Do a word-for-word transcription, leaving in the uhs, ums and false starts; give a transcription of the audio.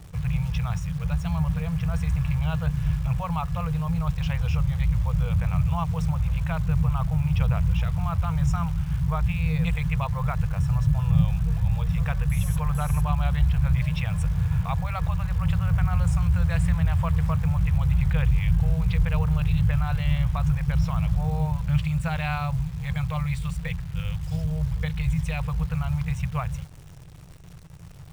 mărturie mincinoase. Vă dați seama, mărturia mincinoasă este incriminată în forma actuală din o mie nouă sute șaizeci și opt din vechiul cod penal. Nu a fost modificată până acum niciodată. Și acum Tamnesam va fi efectiv abrogată, ca să nu spun modificată pe aici pe acolo, dar nu va mai avea niciun fel de eficiență. Apoi la codul de procedură penală sunt de asemenea foarte, foarte multe modificări, cu începerea urmăririi penale față de persoană, cu înștiințarea eventualului suspect, cu percheziția făcută în anumite situații.